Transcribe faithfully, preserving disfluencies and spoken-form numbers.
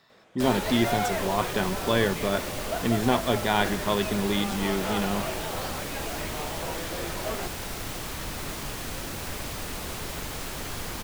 He's not a defensive lockdown player, but and he's not a guy who probably can lead you, you know.